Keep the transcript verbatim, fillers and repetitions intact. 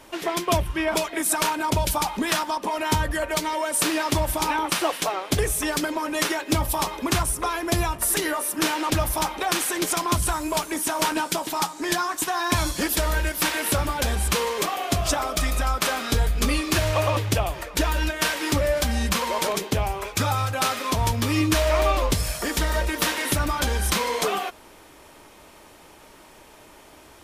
From Buff Beer, but this I wanna buffer. Me have a pound of grade down a west, me a go for. Now suffer. This year me money get nuffer. Me just buy me yacht, serious, me and a bluffer. Them sing some a song, but this I wanna tougher. Me ask them, if you're ready for the summer, let's go. Oh. Shout it out and let me know. Oh, y'all everywhere we go. Oh, God I go home, we know. If you're ready for the summer, let's go. Oh.